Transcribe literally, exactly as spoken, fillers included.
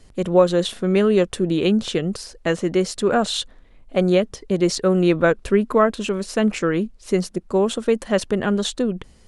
It was as familiar to the ancients as it is to us, and yet it is only about three quarters of a century since the cause of it has been understood.